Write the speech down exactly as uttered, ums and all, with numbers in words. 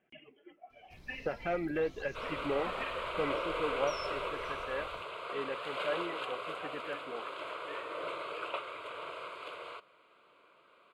Sa femme l'aide activement, comme photographe et secrétaire, et l'accompagne dans tous ses déplacements.